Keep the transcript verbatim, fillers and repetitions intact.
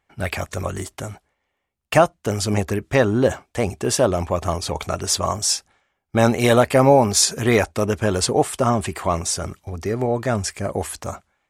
när katten var liten. Katten, som heter Pelle, tänkte sällan på att han saknade svans. Men elaka Måns retade Pelle så ofta han fick chansen, och det var ganska ofta.